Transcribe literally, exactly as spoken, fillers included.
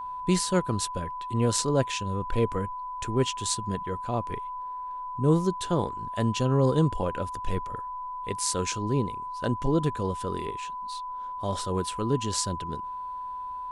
Be circumspect in your selection of a paper to which to submit your copy. Know the tone and general import of the paper, its social leanings and political affiliations, also its religious sentiment.